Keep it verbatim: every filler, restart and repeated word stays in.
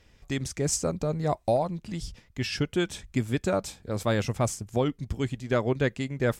dem es gestern dann ja ordentlich geschüttet, gewittert. Ja, das war ja schon fast Wolkenbrüche, die da runtergingen. Der